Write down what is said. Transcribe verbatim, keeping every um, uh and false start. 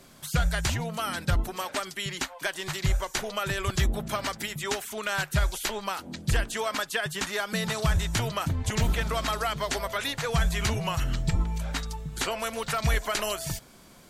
Saka chuma ndapuma kwambiri ngati ndili papuma lelo ndikupa mapiti ofuna atakusuma jaji wa majaji ndi amene wandituma chuluke ndo amarapa koma palibe wandiluma zomwe mutamwe panozi